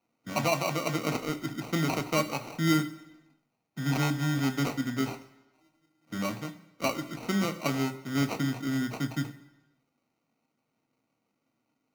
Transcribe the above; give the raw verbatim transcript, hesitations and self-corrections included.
Aber, aber, aber, aber, aber ich finde, das hat auch viel, wieso du so bist, wie du bist. Wie meinst du? Ja, ich, ich finde, also, das finde ich irgendwie ziemlich